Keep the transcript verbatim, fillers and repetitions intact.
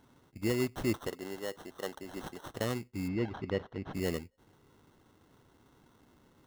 делает честь Организации франкоязычных стран и ее государствам-членам.